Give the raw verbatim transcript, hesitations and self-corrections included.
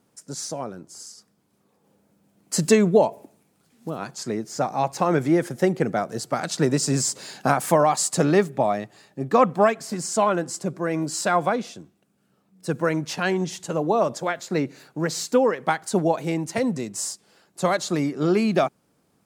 the silence. To do what? Well, actually, it's our time of year for thinking about this, but actually this is uh, for us to live by. And God breaks his silence to bring salvation, to bring change to the world, to actually restore it back to what he intended, to actually lead us